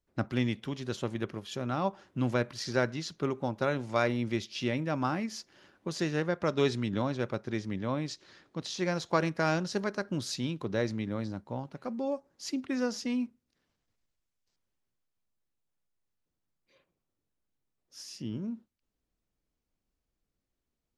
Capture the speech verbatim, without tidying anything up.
na plenitude da sua vida profissional, não vai precisar disso, pelo contrário, vai investir ainda mais, ou seja, aí vai para dois milhões, vai para três milhões, quando você chegar nos quarenta anos, você vai estar com cinco, dez milhões na conta, acabou, simples assim. Sim,